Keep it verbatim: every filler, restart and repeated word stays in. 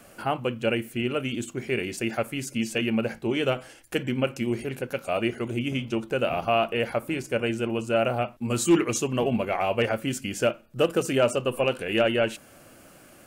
hanba jaray fiiladii isku xiraysay xafiiskiisa iyo madaxtooyada kadib markii uu xilka ka qaaday xoghayihii joogtada ahaa ee xafiiska ra'iisul wasaaraha mas-uul cusubna u magacaabay xafiiskiisa dadka siyaasadda falaqeeya ayaa